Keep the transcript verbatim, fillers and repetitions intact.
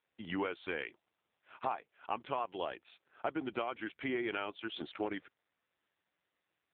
U S A. Hi, I'm Todd Lights. I've been the Dodgers P A announcer since twenty